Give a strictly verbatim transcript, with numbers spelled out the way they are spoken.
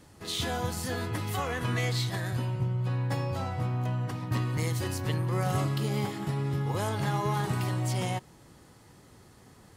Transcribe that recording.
Chosen for a mission, and if it's been broken, well, no one can tell.